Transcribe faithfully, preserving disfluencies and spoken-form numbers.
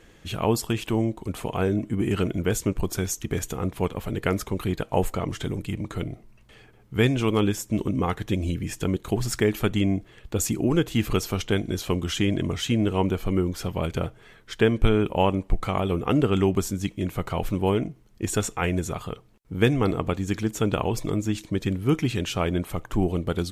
Ausrichtung und vor allem über Ihren Investmentprozess die beste Antwort auf eine ganz konkrete Aufgabenstellung geben können. Wenn Journalisten und Marketing-Hiwis damit großes Geld verdienen, dass sie ohne tieferes Verständnis vom Geschehen im Maschinenraum der Vermögensverwalter Stempel, Orden, Pokale und andere Lobesinsignien verkaufen wollen, ist das eine Sache. Wenn man aber diese glitzernde Außenansicht mit den wirklich entscheidenden Faktoren bei der